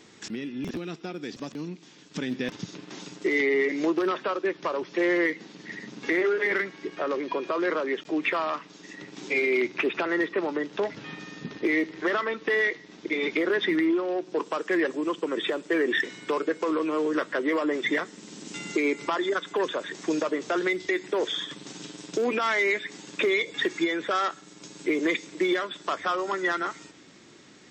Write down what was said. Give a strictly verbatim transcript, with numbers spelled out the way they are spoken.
Bien, buenas tardes. Frente a... eh, muy buenas tardes para usted, Ever, a los incontables radioescuchas eh, que están en este momento. Eh, primeramente, eh, he recibido por parte de algunos comerciantes del sector de Pueblo Nuevo y la calle Valencia eh, varias cosas, fundamentalmente dos. Una es que se piensa en estos días, pasado mañana,